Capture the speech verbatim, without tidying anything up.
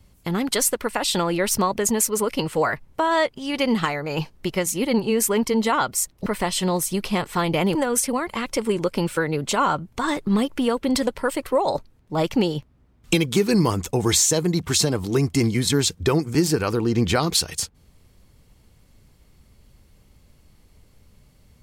And I'm just the professional your small business was looking for. But you didn't hire me because you didn't use LinkedIn Jobs. Professionals you can't find any. Those who aren't actively looking for a new job, but might be open to the perfect role. Like me. In a given month, over seventy percent of LinkedIn users don't visit other leading job sites.